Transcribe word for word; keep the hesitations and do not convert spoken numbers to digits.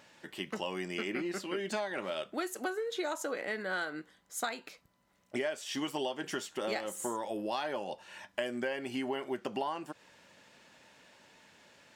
Or Kid Chloe in the eighties? What are you talking about? Was, wasn't she also in um, Psych? Yes, she was the love interest uh, yes. for a while. And then he went with the blonde. For-